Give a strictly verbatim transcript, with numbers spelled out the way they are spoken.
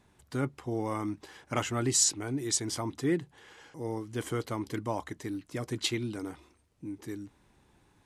på rasjonalismen i sin samtid, og det førte ham tilbake til, ja, til kildene, til